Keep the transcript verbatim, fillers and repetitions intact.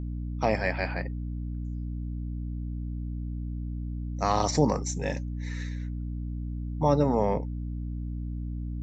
はいはいはいはい。ああ、そうなんですね。まあでも、